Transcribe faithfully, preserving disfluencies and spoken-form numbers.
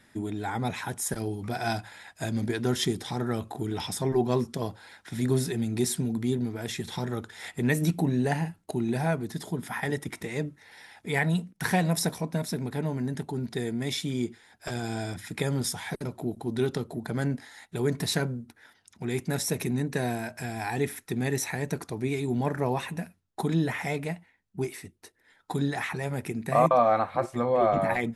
واللي عمل حادثة وبقى آه، ما بيقدرش يتحرك، واللي حصل له جلطة ففي جزء من جسمه كبير ما بقاش يتحرك. الناس دي كلها كلها بتدخل في حالة اكتئاب. يعني تخيل نفسك، حط نفسك مكانهم، ان انت كنت ماشي آه، في كامل صحتك وقدرتك، وكمان لو انت شاب ولقيت نفسك ان انت آه، عارف تمارس حياتك طبيعي، ومرة واحدة كل حاجة وقفت، كل احلامك انتهت اه انا حاسس اللي هو وبقيت عاجز.